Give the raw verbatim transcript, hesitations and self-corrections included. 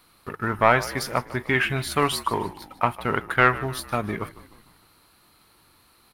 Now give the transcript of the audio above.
revised his application source code after a careful study of